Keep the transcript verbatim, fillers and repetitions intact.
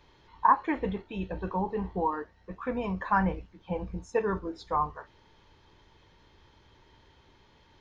After the defeat of the Golden Horde, the Crimean Khanate became considerably stronger.